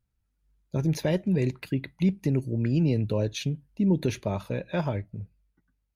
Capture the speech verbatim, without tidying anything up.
Nach dem Zweiten Weltkrieg blieb den Rumäniendeutschen die Muttersprache erhalten.